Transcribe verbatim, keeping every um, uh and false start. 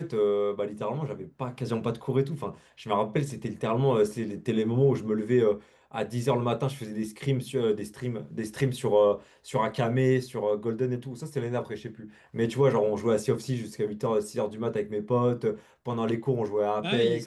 euh, bah, littéralement, j'avais pas, quasiment pas de cours et tout. Enfin, je me rappelle, c'était littéralement, euh, c'était les moments où je me levais euh, à dix heures le matin, je faisais des streams sur, euh, des streams, des streams sur, euh, sur Akame, sur euh, Golden et tout. Ça, c'était l'année après, je sais plus. Mais tu vois, genre, on jouait à Sea of Thieves jusqu'à huit heures, six heures du mat avec mes potes. Pendant les cours, on jouait à Ah oui, Apex.